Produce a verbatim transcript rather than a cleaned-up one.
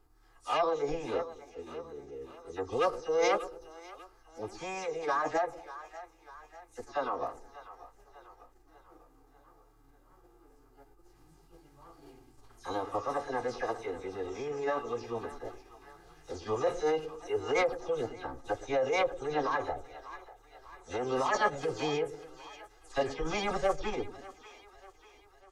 اه اللي هي البلوك صوت وفي العدد السنوات. أنا فقط أنا بشتغل كده بين اللينير والجيومتريك. الجيومتريك الريت كونستانت بس هي ريت من العدد. لأنه العدد بيزيد فالكمية بتزيد.